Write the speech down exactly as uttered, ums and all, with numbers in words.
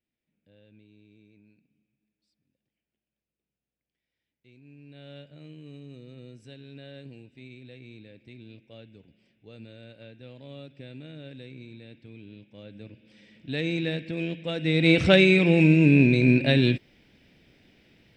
آمين. بسم الله. إنا أنزلناه في ليلة القدر وما أدراك ما ليلة القدر ليلة القدر خير من ألف